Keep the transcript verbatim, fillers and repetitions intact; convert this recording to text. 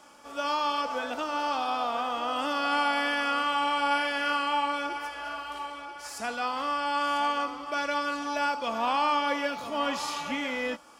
سلام بر آن لبهای خشکی